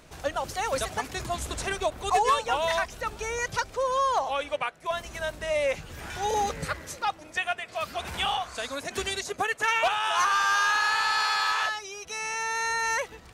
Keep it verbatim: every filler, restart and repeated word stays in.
얼마 없어요. 월세탄. 광택 선수도 체력이 없거든요. 오, 여기 어. 각성기 타쿠. 어 이거 막교환이긴 한데 오 타쿠가 문제가 될 것 같거든요. 자 이거는 생존 유닛 심판의 차. 아!